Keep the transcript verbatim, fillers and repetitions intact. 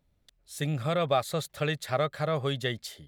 ସିଂହର ବାସସ୍ଥଳୀ ଛାରଖାର ହୋଇଯାଇଛି ।